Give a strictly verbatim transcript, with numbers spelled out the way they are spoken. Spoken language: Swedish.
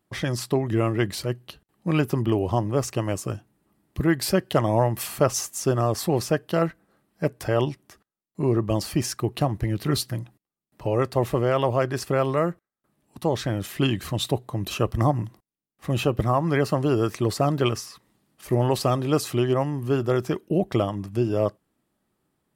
sin stor grön ryggsäck och en liten blå handväska med sig. På ryggsäckarna har de fäst sina sovsäckar, ett tält och Urbans fisk- och campingutrustning. Paret tar farväl av Heidis föräldrar och tar sedan ett flyg från Stockholm till Köpenhamn. Från Köpenhamn reser de vidare till Los Angeles. Från Los Angeles flyger de vidare till Auckland via